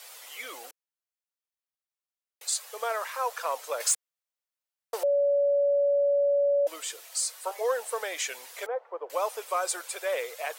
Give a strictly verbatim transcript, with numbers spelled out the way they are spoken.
you, no matter how complex solutions. For more information, connect with a wealth advisor today at